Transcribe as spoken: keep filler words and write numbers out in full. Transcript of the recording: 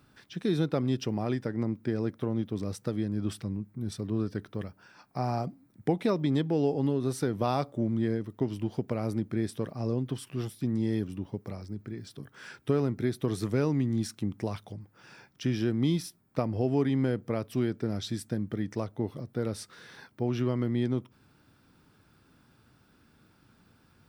Čiže keď sme tam niečo mali, tak nám tie elektróny to zastaví a nedostanú sa do detektora. A pokiaľ by nebolo, ono zase vákuum je ako vzduchoprázdny priestor, ale on to v skutočnosti nie je vzduchoprázdny priestor. To je len priestor s veľmi nízkym tlakom. Čiže my tam hovoríme, pracuje ten náš systém pri tlakoch a teraz používame my jednotku